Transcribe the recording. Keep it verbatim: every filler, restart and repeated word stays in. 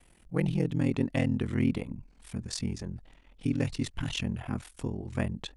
When he had made an end of reading for the season, he let his passion have full vent.